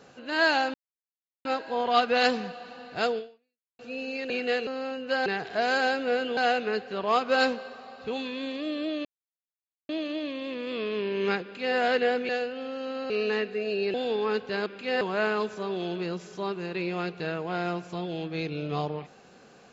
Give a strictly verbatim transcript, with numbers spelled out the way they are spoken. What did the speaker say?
ذا مقربة أو مسكين الذين آمنوا متربة ثم كان من الذين وتواصوا بالصبر وتواصوا بالمرحمة